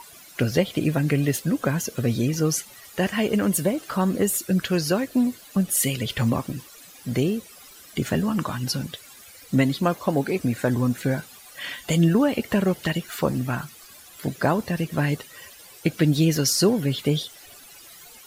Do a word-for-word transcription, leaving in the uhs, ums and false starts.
Då säger evangelist Lukas över Jesus, dat hij in uns Welt kommen ist, um zu säugen und selig zu machen. Die, die verloren gegangen sind. Manchmal komm auch ich mich verloren für. Denn lur ich darauf, dat ich gefunden war. Wo gaut dat ich weit, ich bin Jesus so wichtig,